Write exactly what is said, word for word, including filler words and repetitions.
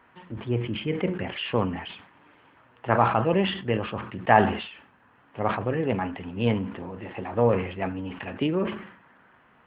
diecisiete personas, trabajadores de los hospitales, trabajadores de mantenimiento, de celadores, de administrativos,